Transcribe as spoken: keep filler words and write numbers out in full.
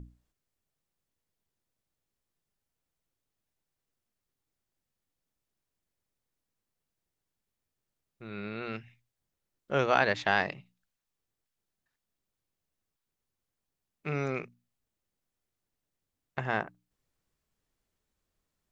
อืมเออก็อาจจะใช่อืมอ่ะฮะ